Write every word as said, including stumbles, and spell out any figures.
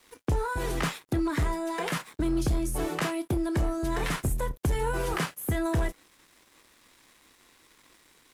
You're my highlight, make me shine so bright in the moonlight. Step two, silhouette.